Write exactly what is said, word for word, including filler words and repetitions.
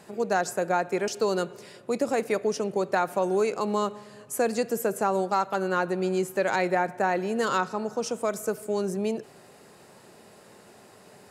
Гудар сагати раштона. Уйтухай фиқушын кота фалой, ама сарджет социалуға қанынады министр Айдар Талина, аха мұхышы фарсы фонз мин